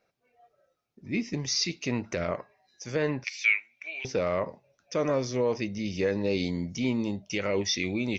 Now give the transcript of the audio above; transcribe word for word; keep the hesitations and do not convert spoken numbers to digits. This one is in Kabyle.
Deg temsikent-a, tban-d tṛewwut-a d tanaẓurt i d-igan ayendin n tiɣawsiwin icebḥen.